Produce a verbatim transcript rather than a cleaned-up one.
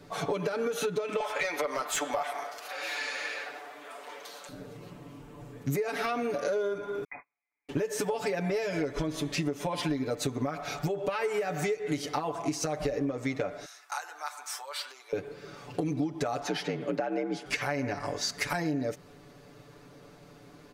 Und dann müsste dann doch irgendwann mal zumachen. Wir haben äh, letzte Woche ja mehrere konstruktive Vorschläge dazu gemacht, wobei ja wirklich auch, ich sage ja immer wieder, alle machen Vorschläge, um gut dazustehen, und da nehme ich keine aus, keine.